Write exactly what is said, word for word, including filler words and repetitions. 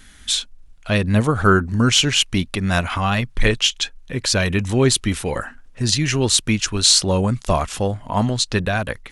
I had never heard Mercer speak in that high-pitched, excited voice before. His usual speech was slow and thoughtful, almost didactic.